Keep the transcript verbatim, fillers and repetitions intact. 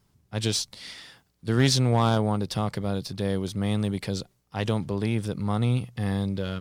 I just, the reason why I wanted to talk about it today was mainly because I don't believe that money and uh,